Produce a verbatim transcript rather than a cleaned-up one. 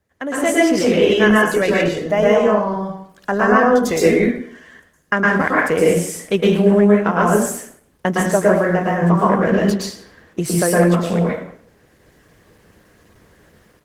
And essentially, in that situation, they are allowed to and practice ignoring us and discovering that their environment is so much more